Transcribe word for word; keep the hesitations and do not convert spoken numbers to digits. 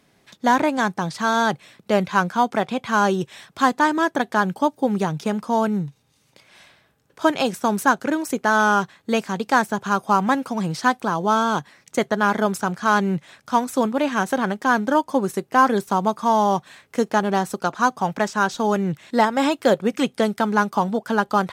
และแรงงานต่างชาติเดินทางเข้าประเทศไทยภายใต้มาตรการควบคุมอย่างเข้มข้นพลเอกสมศักดิ์รุ่งสิตาเลขาธิการสภาความมั่นคงแห่งชาติกล่าวว่าเจตนารมณ์สำคัญของศูนย์บริหารสถานการณ์โรคโควิด สิบเก้า หรือสบคคือการดูแลสุขภาพของประชาชนและไม่ให้เกิดวิกฤตเกินกำลังของบุคลากร